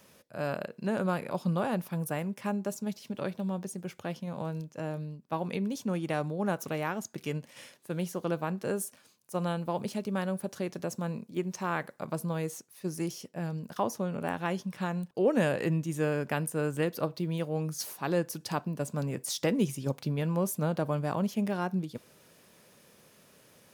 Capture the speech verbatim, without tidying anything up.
äh, ne, immer auch ein Neuanfang sein kann, das möchte ich mit euch nochmal ein bisschen besprechen und ähm, warum eben nicht nur jeder Monats- oder Jahresbeginn für mich so relevant ist, sondern warum ich halt die Meinung vertrete, dass man jeden Tag was Neues für sich ähm, rausholen oder erreichen kann, ohne in diese ganze Selbstoptimierungsfalle zu tappen, dass man jetzt ständig sich optimieren muss. Ne? Da wollen wir auch nicht hingeraten, wie ich